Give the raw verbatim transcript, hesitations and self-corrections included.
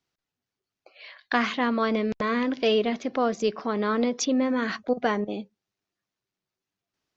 قهرمان من غیرت بازیکنان تیم محبوبمه.